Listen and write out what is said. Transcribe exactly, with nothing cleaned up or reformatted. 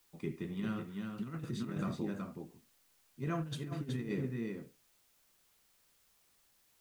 que tenía, tenía no necesidad tampoco. tampoco. Era una especie de, de